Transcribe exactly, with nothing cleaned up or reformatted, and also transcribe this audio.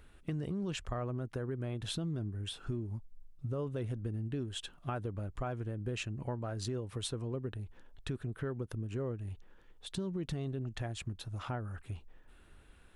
In the English Parliament there remained some members who, though they had been induced, either by private ambition or by zeal for civil liberty, to concur with the majority, still retained an attachment to the hierarchy.